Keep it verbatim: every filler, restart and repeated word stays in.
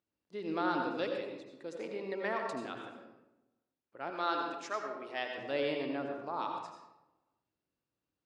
Didn't mind the lickings because they didn't amount to nothing. But I minded the trouble we had to lay in another lot.